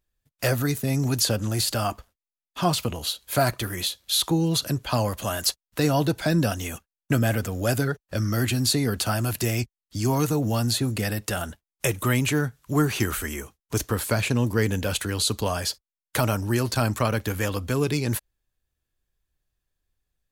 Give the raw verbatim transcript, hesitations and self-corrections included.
everything would suddenly stop. Hospitals, factories, schools, and power plants, they all depend on you. No matter the weather, emergency, or time of day, you're the ones who get it done. At Grainger, we're here for you with professional-grade industrial supplies. Count on real-time product availability and